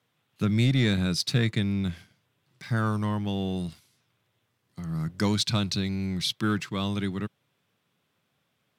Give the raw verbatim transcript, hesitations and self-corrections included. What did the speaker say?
the media has taken paranormal or uh, ghost hunting, spirituality, whatever,